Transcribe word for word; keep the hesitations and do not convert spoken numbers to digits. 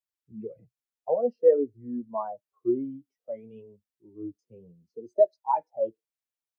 enjoy. I want to share with you my pre-training routine. So the steps I take